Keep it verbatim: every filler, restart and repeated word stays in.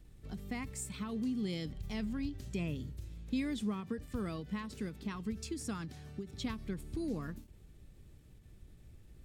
affects how we live every day. Here's Robert Furrow, pastor of Calvary Tucson, with chapter four,